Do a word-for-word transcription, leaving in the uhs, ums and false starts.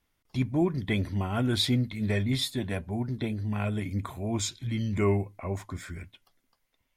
Die Bodendenkmale sind in der Liste der Bodendenkmale in Groß-Lindow aufgeführt.